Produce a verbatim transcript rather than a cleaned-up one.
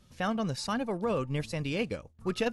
found on the side of a road near San Diego, which